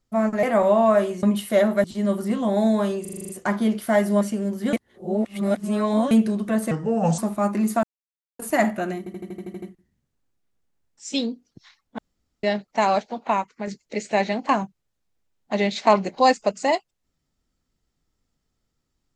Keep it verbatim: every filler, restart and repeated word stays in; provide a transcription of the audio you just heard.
heróis, Homem de Ferro vai de novos vilões, aquele que faz o segundo vilão, o vilãozinho tem tudo pra ser bom, só falta eles fazerem a coisa certa, né? Sim, tá ótimo o papo, mas precisa jantar. A gente fala depois, pode ser?